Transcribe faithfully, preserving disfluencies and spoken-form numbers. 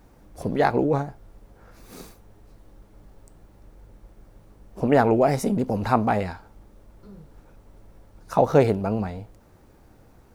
ผมอยากรู้ฮะผมอยากรู้ว่าไอ้สิ่งที่ผมทำไปอ่ะเขาเคยเห็นบ้างไหม